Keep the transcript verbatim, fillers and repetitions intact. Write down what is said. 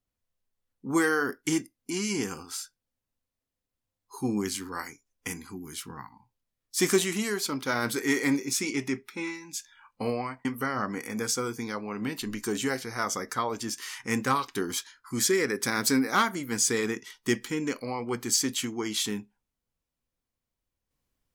where it is who is right and who is wrong. See, because you hear sometimes, and see, it depends on environment. And that's the other thing I want to mention, because you actually have psychologists and doctors who say it at times, and I've even said it, depending on what the situation